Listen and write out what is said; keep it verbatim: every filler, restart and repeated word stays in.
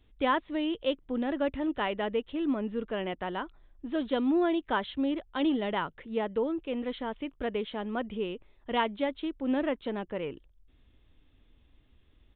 त्याच वेळी एक पुनर्गठन कायदादेखील मंजूर करण्यात आला, जो जम्मू आणि काश्मीर आणि लडाख या दोन केंद्रशासित प्रदेशांमध्ये राज्याची पुनर्रचना करेल.